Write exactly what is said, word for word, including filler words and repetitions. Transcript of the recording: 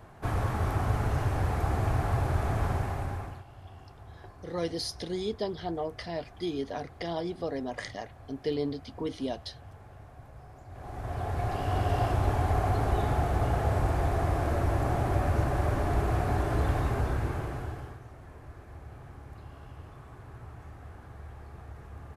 Roedd y stryd yng nghanol Caerdydd ar gau bore Mercher yn dilyn y digwyddiad.